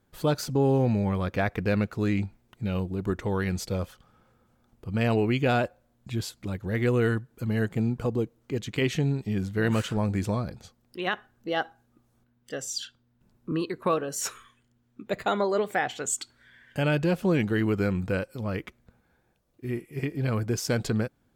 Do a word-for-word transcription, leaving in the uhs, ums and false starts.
flexible, more like academically, you know, libertarian stuff. But man, what we got just like regular American public education is very much along these lines. Yep, yep. Just meet your quotas. Become a little fascist. And I definitely agree with him that, like, it, it, you know, this sentiment